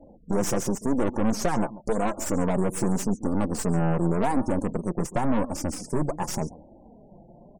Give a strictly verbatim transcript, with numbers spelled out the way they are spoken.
di Assassin's Creed lo conosciamo, però sono variazioni sul tema che sono rilevanti, anche perché quest'anno Assassin's Creed ha saltato.